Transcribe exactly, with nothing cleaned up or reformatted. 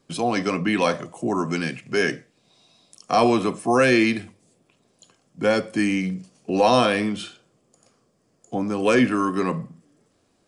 it's only going to be like a quarter of an inch big. I was afraid that the lines on the laser are going to